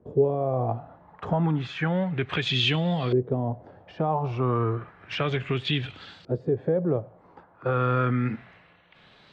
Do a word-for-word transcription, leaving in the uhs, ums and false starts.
trois, trois munitions de précision avec une charge, charge explosive assez faible. Euh,